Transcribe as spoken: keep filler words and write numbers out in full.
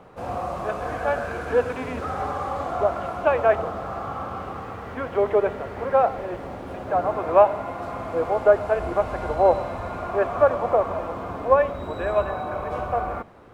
レースリリースは一切ないという状況でした。これが、えー、ツイッターなどでは、えー、問題にされていましたけども、えー、つまり僕はこのホワイトにも電話で確認したんです。